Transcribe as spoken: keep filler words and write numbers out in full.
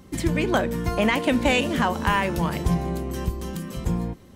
To Reload, and I can pay how I want.